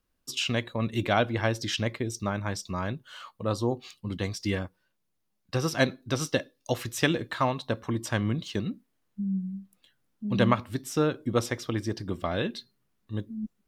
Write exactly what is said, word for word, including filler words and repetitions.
Schnecke und egal wie heiß die Schnecke ist, nein heißt nein oder so. Und du denkst dir, das ist ein, das ist der offizielle Account der Polizei München mhm. und der macht Witze über sexualisierte Gewalt mit